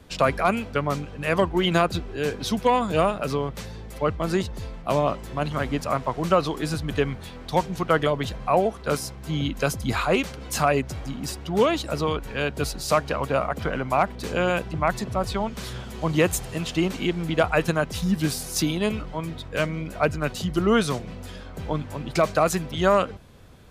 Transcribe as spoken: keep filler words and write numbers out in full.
steigt an. Wenn man ein Evergreen hat, äh, super, ja, also freut man sich. Aber manchmal geht es einfach runter. So ist es mit dem Trockenfutter, glaube ich, auch, dass die, dass die Hype-Zeit, die ist durch. Also äh, das sagt ja auch der aktuelle Markt, äh, die Marktsituation. Und jetzt entstehen eben wieder alternative Szenen und ähm, alternative Lösungen. Und, und ich glaube, da sind wir